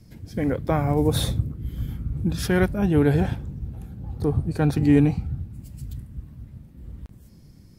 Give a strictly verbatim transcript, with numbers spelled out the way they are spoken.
Saya nggak tahu bos, diseret aja udah ya. Tuh ikan segini.